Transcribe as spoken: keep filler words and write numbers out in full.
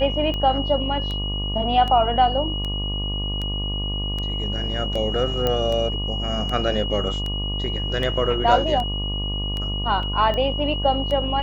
से भी कम चम्मच धनिया पाउडर डालो। ठीक है, धनिया पाउडर और हाँ हाँ धनिया पाउडर ठीक है, धनिया पाउडर भी डाल डाल दिया। दिया। हाँ, आधे से भी कम चम्मच